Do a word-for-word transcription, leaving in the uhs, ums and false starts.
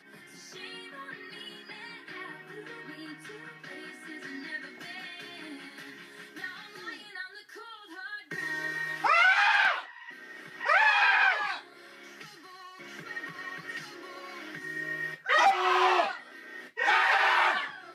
Shame on me that I flew me to places I've never been. Now I'm lying on the cold hard ground.